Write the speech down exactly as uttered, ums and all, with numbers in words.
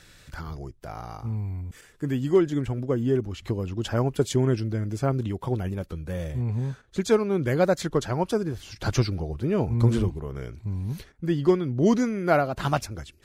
당하고 있다. 음. 근데 이걸 지금 정부가 이해를 못 시켜가지고 자영업자 지원해준다는데 사람들이 욕하고 난리 났던데, 음흠. 실제로는 내가 다칠 거 자영업자들이 다쳐준 거거든요, 음. 경제적으로는. 음. 근데 이거는 모든 나라가 다 마찬가지입니다.